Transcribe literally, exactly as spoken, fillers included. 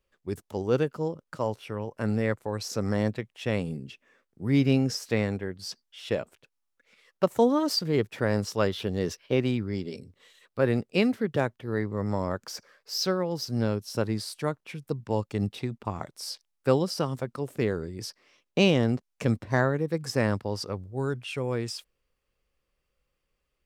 with political, cultural, and therefore semantic change, reading standards shift. The philosophy of translation is heady reading, but in introductory remarks, Searles notes that he's structured the book in two parts: philosophical theories and comparative examples of word choice,